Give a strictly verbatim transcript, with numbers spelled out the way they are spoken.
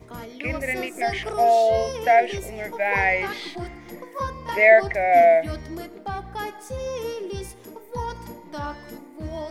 Kinderen niet naar school, thuisonderwijs, werken.